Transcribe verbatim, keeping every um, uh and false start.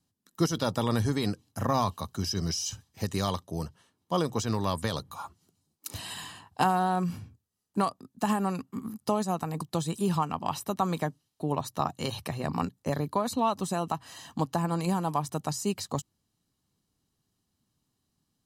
Kysytään tällainen hyvin raaka kysymys heti alkuun. Paljonko sinulla on velkaa? Öö, no tähän on toisaalta niin kuin tosi ihana vastata, mikä kuulostaa ehkä hieman erikoislaatuiselta, mutta tähän on ihana vastata siksi, koska